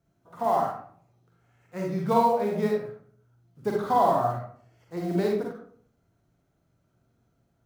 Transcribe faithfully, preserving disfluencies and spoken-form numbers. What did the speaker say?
a car, and you go and get the car, and you make the